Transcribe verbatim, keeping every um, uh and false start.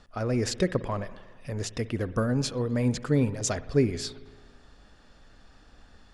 I lay a stick upon it, and the stick either burns or remains green as I please.